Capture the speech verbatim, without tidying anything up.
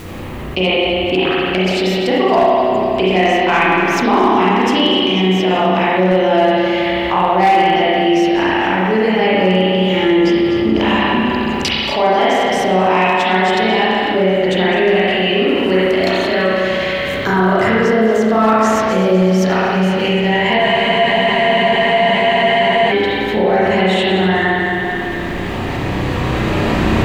it, yeah, it's just difficult because I'm small, I'm petite, and so I really love already that these uh, are really lightweight and uh, cordless, so I've charged it up with the charger that came with it. So um, what comes in this box is obviously the head for the head trimmer.